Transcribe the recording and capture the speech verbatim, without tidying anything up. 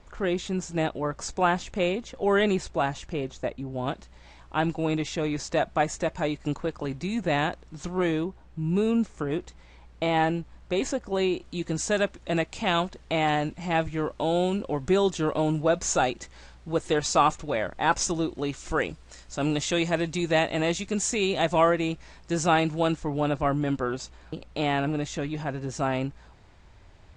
Creations Network splash page, or any splash page that you want. I'm going to show you step by step how you can quickly do that through Moonfruit, and basically you can set up an account and have your own or build your own website with their software absolutely free. So I'm going to show you how to do that, and as you can see, I've already designed one for one of our members, and I'm going to show you how to design